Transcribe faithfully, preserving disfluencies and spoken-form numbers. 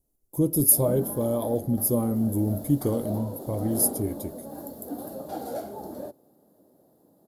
Kurze Zeit war er auch mit seinem Sohn Peter in Paris tätig.